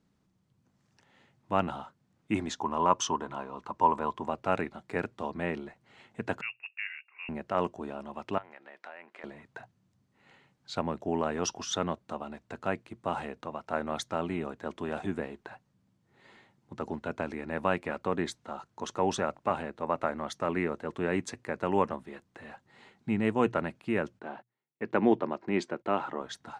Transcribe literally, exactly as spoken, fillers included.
Vanha, ihmiskunnan lapsuuden ajoilta polveutuva tarina kertoo meille, että henget alkujaan ovat langenneita enkeleitä. Samoin kuullaan joskus sanottavan, että kaikki paheet ovat ainoastaan liioiteltuja hyveitä. Mutta kun tätä lienee vaikea todistaa, koska useat paheet ovat ainoastaan liioiteltuja itsekkäitä luonnonviettejä, niin ei voitane kieltää, että muutamat niistä tahroista,